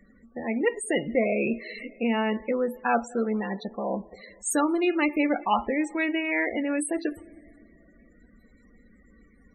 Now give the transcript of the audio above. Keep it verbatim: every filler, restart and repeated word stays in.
magnificent day, and it was absolutely magical. So many of my favorite authors were there, and it was such a